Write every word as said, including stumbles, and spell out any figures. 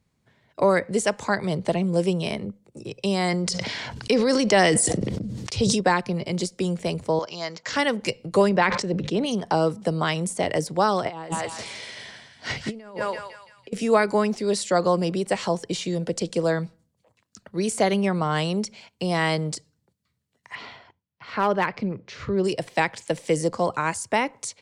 or this apartment that I'm living in. And it really does take you back and, and just being thankful and kind of g- going back to the beginning of the mindset as well as, you know, if you are going through a struggle, maybe it's a health issue in particular, resetting your mind and how that can truly affect the physical aspect